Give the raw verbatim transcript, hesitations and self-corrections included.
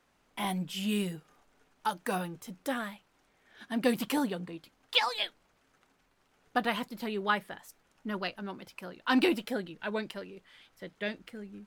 And you are going to die. I'm going to kill you. I'm going to kill you. But I have to tell you why first. No, wait, I'm not meant to kill you. I'm going to kill you. I won't kill you. So don't kill you.